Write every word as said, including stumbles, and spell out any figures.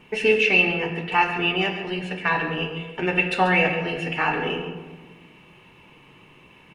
Received training at the Tasmania Police Academy and the Victoria Police Academy.